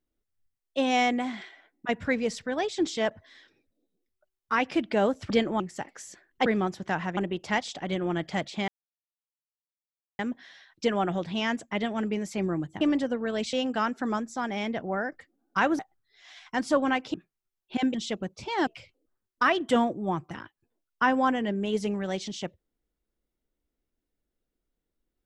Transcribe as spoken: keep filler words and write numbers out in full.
in my previous relationship, I could go through, didn't want sex three months without having to be touched. I didn't want to touch him. Didn't want to hold hands. I didn't want to be in the same room with him. Came into the relationship, gone for months on end at work. I was, and so when I came him relationship with Tim, I don't want that. I want an amazing relationship